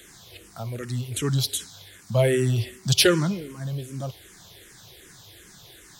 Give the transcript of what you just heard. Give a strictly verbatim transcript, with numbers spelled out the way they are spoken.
I'm already introduced by the chairman. My name is Indal.